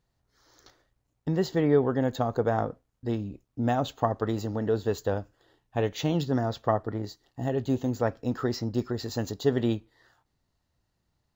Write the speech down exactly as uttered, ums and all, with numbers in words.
In this video, we're going to talk about the mouse properties in Windows Vista, how to change the mouse properties, and how to do things like increase and decrease the sensitivity